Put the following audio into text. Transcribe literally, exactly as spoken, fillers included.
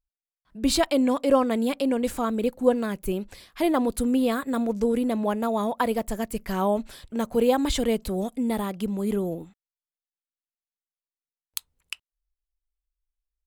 Mbica ĩno ĩronania ĩno nĩ famĩlĩ kuona atĩ harĩ na mũtumia na mũthuri na mwana wao arĩ gatagatĩ kao na kũrĩa macoretwo na rangi mũirũ.